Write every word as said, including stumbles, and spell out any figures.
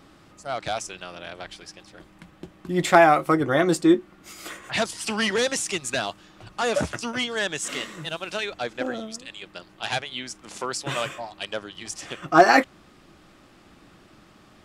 So I'll cast it now that I have actually skins for him. You can try out fucking Rammus, dude. I have three Rammus skins now. I have three Rammus skins, and I'm gonna tell you, I've never uh, used any of them. I haven't used the first one. I'm like, oh, I never used it. I actually.